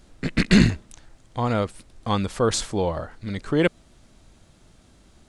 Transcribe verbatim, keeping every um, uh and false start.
on a on the first floor. I'm going to create a